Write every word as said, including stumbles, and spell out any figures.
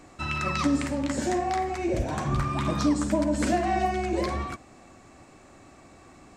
I just wanna say, I just wanna say.